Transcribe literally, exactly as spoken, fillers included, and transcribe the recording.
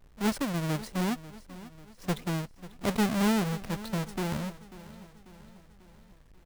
"Rosalie lives here," said he. "I didn't know you were Captain Theo."